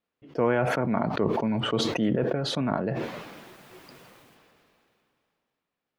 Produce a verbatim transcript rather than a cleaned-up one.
Pittore affermato, con un suo stile personale.